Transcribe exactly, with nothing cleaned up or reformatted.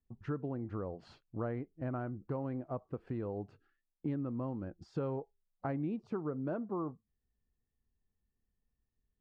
dribbling drills, right? And I'm going up the field in the moment. So I need to remember